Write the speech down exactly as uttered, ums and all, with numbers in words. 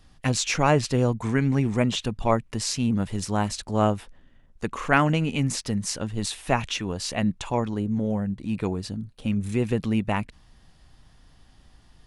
As Trysdale grimly wrenched apart the seam of his last glove, the crowning instance of his fatuous and tardily mourned egoism came vividly back